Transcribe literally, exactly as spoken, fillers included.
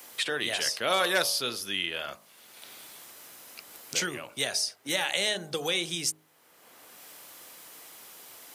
Dexterity yes. check. Oh, yes, says the... Uh, True, yes. Yeah, and the way he's...